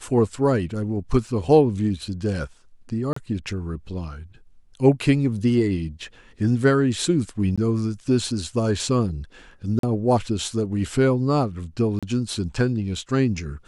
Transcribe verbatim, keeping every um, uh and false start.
Forthright I will put the whole of you to death. The archiater replied, O king of the age, in very sooth we know that this is thy son, and thou wottest that we fail not of diligence in tending a stranger,